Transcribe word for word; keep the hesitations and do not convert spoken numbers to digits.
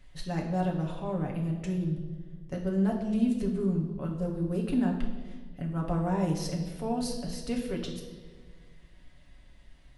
It's like that of a horror in a dream that will not leave the room although we waken up and rub our eyes and force a stiff rigid